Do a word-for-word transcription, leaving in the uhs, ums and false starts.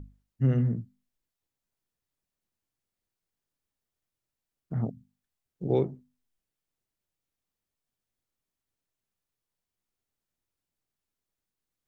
हम्म। हाँ। वो